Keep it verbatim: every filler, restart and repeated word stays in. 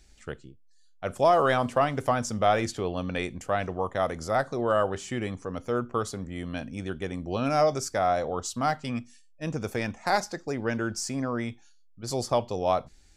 tricky. I'd fly around trying to find some bodies to eliminate, and trying to work out exactly where I was shooting from a third-person view meant either getting blown out of the sky or smacking into the fantastically rendered scenery. Missiles helped a lot,